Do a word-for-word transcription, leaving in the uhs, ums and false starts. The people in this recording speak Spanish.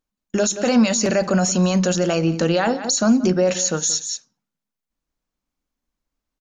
Los premios y reconocimientos de la editorial son diversos.